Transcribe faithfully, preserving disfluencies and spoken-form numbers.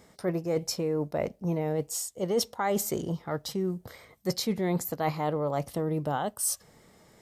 pretty good too, but you know, it's, it is pricey. Our two, the two drinks that I had were like thirty bucks.